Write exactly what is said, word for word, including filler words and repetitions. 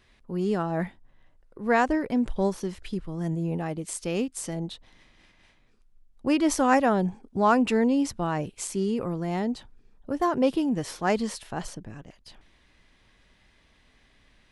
We are rather impulsive people in the United States, and we decide on long journeys by sea or land without making the slightest fuss about it.